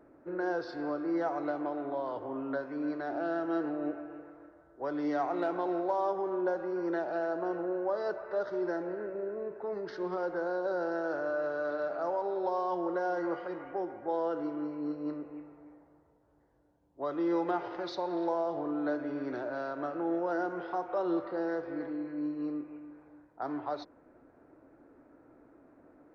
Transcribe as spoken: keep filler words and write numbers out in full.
الناس وليعلم الله الذين آمنوا وليعلم الله الذين آمنوا ويتخذ منكم شهداء والله لا يحب الظالمين وليمحص الله الذين آمنوا ويمحق الكافرين. أم حسب